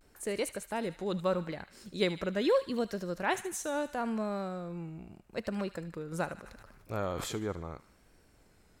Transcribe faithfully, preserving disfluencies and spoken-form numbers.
резко стали по два рубля. Я его продаю, и вот эта вот разница там, это мой как бы заработок. А, все верно.